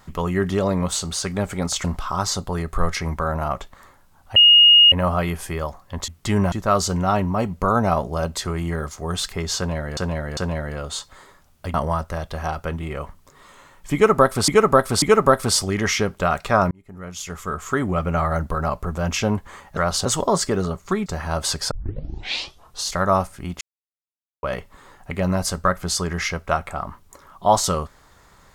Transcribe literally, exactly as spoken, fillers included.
People, you're dealing with some significant strain, possibly approaching burnout. I know how you feel. And to do not, two thousand nine, my burnout led to a year of worst-case scenario, scenario, scenarios. I do not want that to happen to you. If you go to breakfast, you go to breakfast, you go to breakfast leadership dot com, you can register for a free webinar on burnout prevention, as well as get as a free to have success. Start off each way. Again, that's at breakfast leadership dot com. Also,